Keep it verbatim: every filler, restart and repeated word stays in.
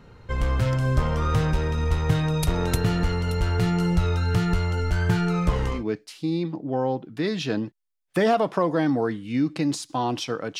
With Team World Vision, they have a program where you can sponsor a